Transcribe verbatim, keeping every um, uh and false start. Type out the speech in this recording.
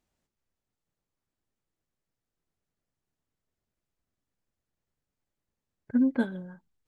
真的